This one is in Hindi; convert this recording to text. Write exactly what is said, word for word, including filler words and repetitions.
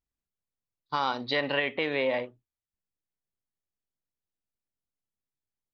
हाँ, जनरेटिव एआई।